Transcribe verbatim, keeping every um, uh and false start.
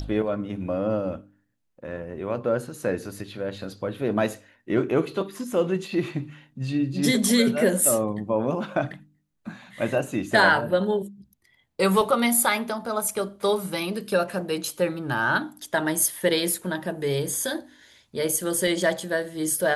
Eu, a minha irmã. É, eu adoro essa série. Se você tiver a chance, pode ver. Mas eu, eu que estou precisando de, de, de De dicas. recomendação. Vamos lá. Mas assiste, você vai Tá, adorar. vamos. Eu vou começar então pelas que eu tô vendo, que eu acabei de terminar, que tá mais fresco na cabeça. E aí, se você já tiver visto